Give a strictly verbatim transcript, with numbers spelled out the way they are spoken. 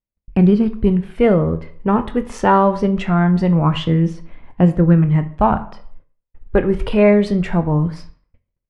And it had been filled not with salves and charms and washes, as the women had thought, but with cares and troubles.